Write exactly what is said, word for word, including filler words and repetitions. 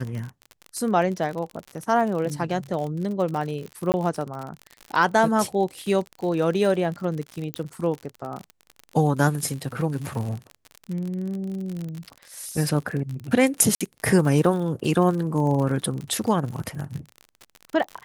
아니야. 무슨 말인지 알 것 같아. 사람이 원래 음. 자기한테 없는 걸 많이 부러워하잖아. 아담하고 귀엽고 여리여리한 그런 느낌이 좀 부러웠겠다. 어, 나는 진짜 그런 게 부러워. 음, 그래서 그 프렌치 시크 막 이런 이런 거를 좀 추구하는 것 같아 나는. 그래,